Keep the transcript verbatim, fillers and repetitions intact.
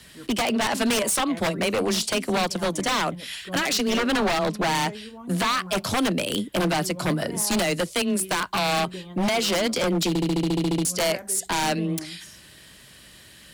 be getting better for me at some point. Maybe it will just take a while to filter down. And actually, we live in a world where that economy, in inverted commas, you know, the things that are measured in G D P statistics, um,